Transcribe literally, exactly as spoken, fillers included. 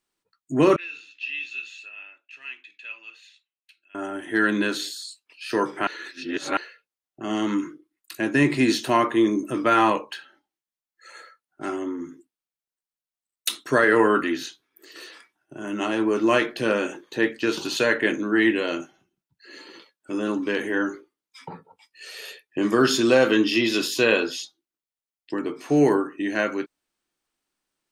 What is Jesus uh, trying to tell us uh, here in this short passage? Um, I think he's talking about um, priorities. And I would like to take just a second and read a, a little bit here. In verse eleven, Jesus says, "For the poor you have with